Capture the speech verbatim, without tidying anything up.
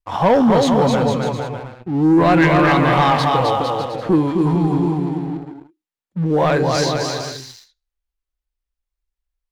homeless woman running around the hospital who, who was